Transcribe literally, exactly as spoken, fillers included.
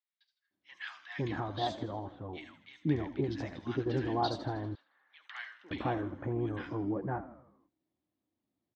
and how that could also, you know, impact, because I think a lot of times prior to the pain or, or whatnot,